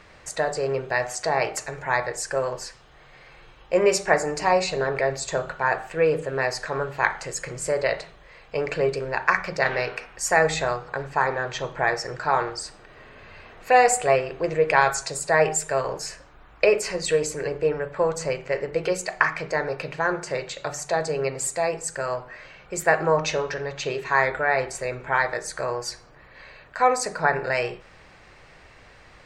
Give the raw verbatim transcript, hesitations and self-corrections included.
studying in both state and private schools. In this presentation, I'm going to talk about three of the most common factors considered, including the academic, social and financial pros and cons. Firstly, with regards to state schools, it has recently been reported that the biggest academic advantage of studying in a state school is that more children achieve higher grades than in private schools. Consequently,